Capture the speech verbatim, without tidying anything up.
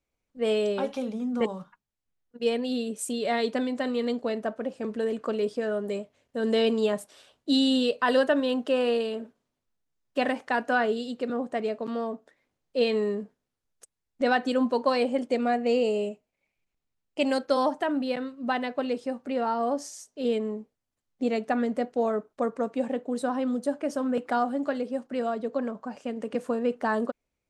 Ay, de, qué de lindo. bien y sí, ahí también también en cuenta, por ejemplo, del colegio de donde, de donde venías. Y algo también que, que rescato ahí y que me gustaría como en debatir un poco es el tema de que no todos también van a colegios privados en, directamente por, por propios recursos. Hay muchos que son becados en colegios privados. Yo conozco a gente que fue becada en colegios